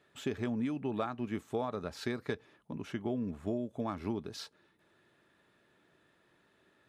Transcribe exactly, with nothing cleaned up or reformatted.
se reuniu do lado de fora da cerca quando chegou um voo com ajudas.